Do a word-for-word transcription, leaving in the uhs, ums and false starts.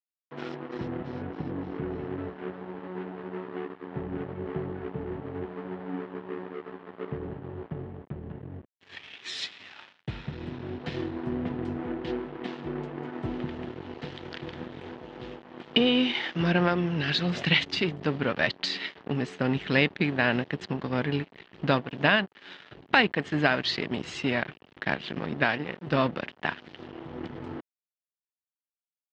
I moram vam nažalost reći dobro veče. Umjesto onih lepih dana kad smo govorili dobar dan, pa i kad se završi emisija kažemo i dalje dobar dan.